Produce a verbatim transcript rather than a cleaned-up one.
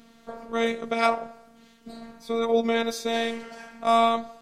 right about. So the old man is saying, um,